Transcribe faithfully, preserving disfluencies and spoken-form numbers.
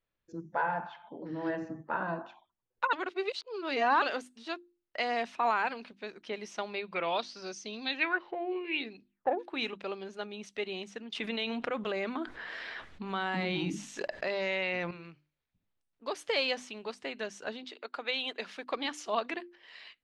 simpático, não é simpático? Ah, pra mim, não é. Já é, falaram que, que eles são meio grossos, assim, mas eu achei tranquilo, pelo menos na minha experiência, não tive nenhum problema, Uhum. mas é, gostei, assim, gostei das. A gente, eu acabei, indo- eu fui com a minha sogra.